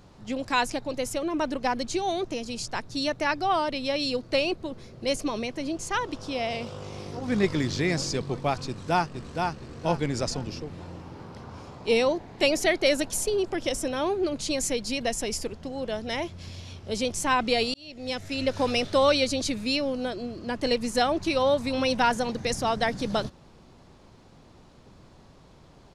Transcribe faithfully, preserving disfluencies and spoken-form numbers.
de um caso que aconteceu na madrugada de ontem. A gente está aqui até agora. E aí, o tempo, nesse momento, a gente sabe que é... Houve negligência por parte da, da organização do show? Eu tenho certeza que sim, porque senão não tinha cedido essa estrutura, né? A gente sabe aí, minha filha comentou e a gente viu na, na televisão que houve uma invasão do pessoal da arquibancada.